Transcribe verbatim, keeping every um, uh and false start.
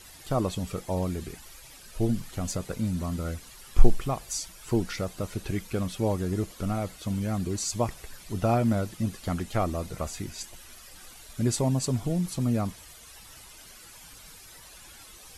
kallas hon för alibi. Hon kan sätta invandrare på plats, fortsätta förtrycka de svaga grupperna som ju ändå är svart och därmed inte kan bli kallad rasist. Men det är sådana som hon som egentligen